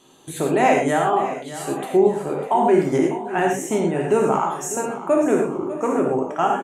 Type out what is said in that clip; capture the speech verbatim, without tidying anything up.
Le Soleil, hein, qui se trouve en Bélier, un signe de Mars, comme le, comme le vôtre. Hein.